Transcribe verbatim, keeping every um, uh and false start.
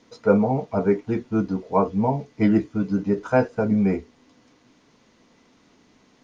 constamment avec les feux de croisement et les feux de détresse allumés.